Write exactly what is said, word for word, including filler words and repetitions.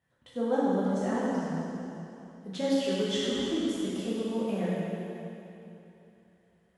to the level of his abdomen, a gesture which completes the capable air.